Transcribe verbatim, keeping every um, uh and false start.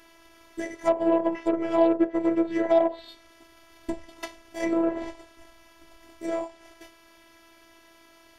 Make a couple of them, put them in all the different windows of your house. And, uh, you know,